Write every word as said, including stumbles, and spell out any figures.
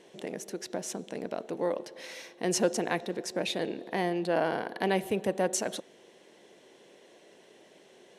thing is to express something about the world. And so it's an active expression. And, uh, and I think that that's actually